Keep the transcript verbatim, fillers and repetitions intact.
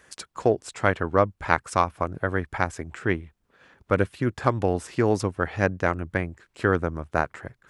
Colts try to rub packs off on every passing tree, but a few tumbles heels over head down a bank cure them of that trick.